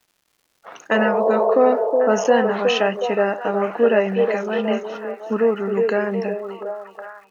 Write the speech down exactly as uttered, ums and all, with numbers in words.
anavuga ko bazanabashakira abagura imigabane muri uru ruganda